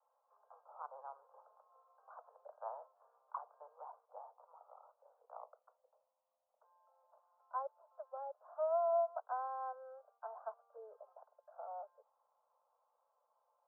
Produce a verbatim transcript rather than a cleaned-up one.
and planning on having a bit of a admin rest day tomorrow, so we'd all be good. I just arrived home and I have to unpack the car.